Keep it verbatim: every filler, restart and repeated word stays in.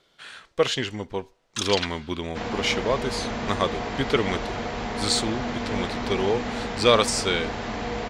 Перш ніж ми з вами будемо прощаватись, нагадую, підтримуйте ЗСУ, підтримуйте ТРО. Зараз це